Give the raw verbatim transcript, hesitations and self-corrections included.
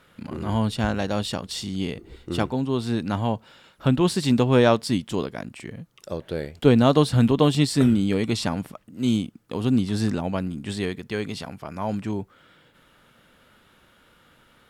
嘛，然后现在来到小企业、嗯、小工作室，然后很多事情都会要自己做的感觉。哦，对对，然后都是很多东西是你有一个想法，你我说你就是老板，你就是有一个丢一个想法，然后我们就